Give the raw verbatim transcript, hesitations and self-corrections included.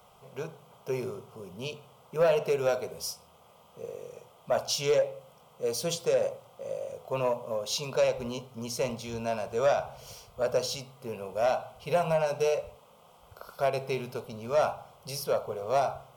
るというふうに言われているわけです。えーまあ、知恵、えー、そして、えー、この新化訳にせんじゅうななでは私っていうのがひらがなで書かれているときには実はこれは